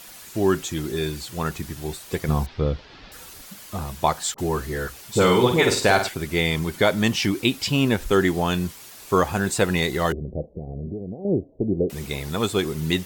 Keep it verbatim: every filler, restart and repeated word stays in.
forward to is one or two people sticking off the uh, box score here. So looking at the stats for the game, we've got Minshew eighteen of thirty-one for one hundred seventy-eight yards and a touchdown. And that was pretty late in the game. That was like mid